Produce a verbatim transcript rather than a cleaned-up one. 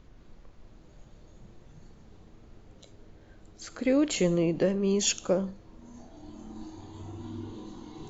скрюченый домишко